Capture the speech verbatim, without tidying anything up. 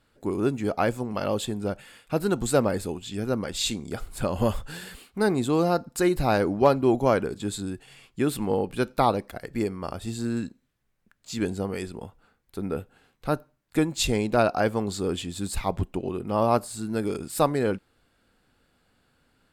鬼，我真的觉得 iPhone 买到现在，他真的不是在买手机，他在买信仰，知道吗？那你说他这一台五万多块的，就是有什么比较大的改变吗？其实基本上没什么，真的，它跟前一代的 iPhone 十二其实是差不多的，然后它只是那个上面的